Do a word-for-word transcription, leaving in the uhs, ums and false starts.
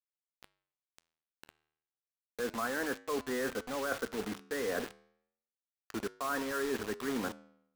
As my earnest hope is that no effort will be spared to define areas of agreement